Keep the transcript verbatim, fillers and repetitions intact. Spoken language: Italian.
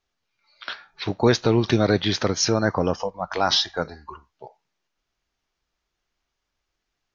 Fu questa l'ultima registrazione con la forma classica del gruppo.